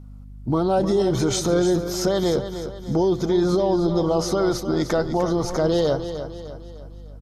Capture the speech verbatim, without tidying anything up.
Мы надеемся, что эти цели будут реализованы добросовестно и как можно скорее.